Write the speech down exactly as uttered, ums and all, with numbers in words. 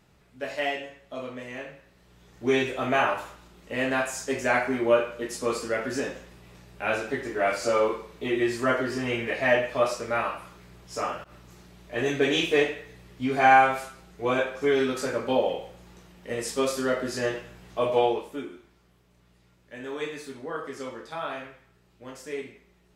the head of a man with a mouth, and that's exactly what it's supposed to represent as a pictograph. So it is representing the head plus the mouth sign. And then beneath it you have what clearly looks like a bowl, and it's supposed to represent a bowl of food. And the way this would work is over time, once they